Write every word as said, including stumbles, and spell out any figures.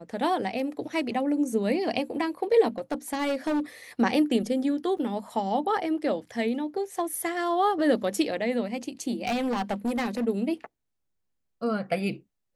Thật á, là em cũng hay bị đau lưng dưới, và em cũng đang không biết là có tập sai hay không, mà em tìm trên YouTube nó khó quá, em, kiểu, thấy nó cứ sao sao á. Bây giờ có chị ở đây rồi, hay chị chỉ em là tập như nào cho đúng đi. Ừ, tại vì